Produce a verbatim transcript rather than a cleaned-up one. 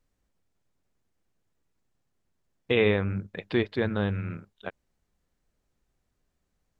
Em, estoy estudiando en la